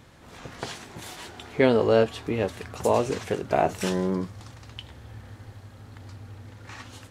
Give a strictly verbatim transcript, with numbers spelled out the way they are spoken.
Here on the left we have the closet for the bathroom.